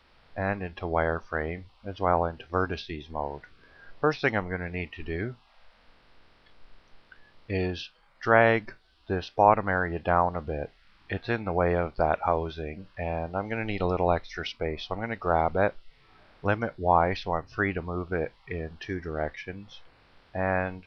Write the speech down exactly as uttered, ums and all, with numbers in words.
and into wireframe, as well into vertices mode. First thing I'm going to need to do is drag this bottom area down a bit. It's in the way of that housing, and I'm going to need a little extra space. So I'm going to grab it, limit Y so I'm free to move it in two directions, and